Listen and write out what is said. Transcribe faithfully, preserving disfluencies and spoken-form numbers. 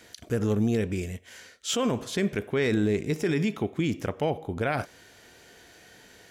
per dormire bene sono sempre quelle, e te le dico qui tra poco. Grazie.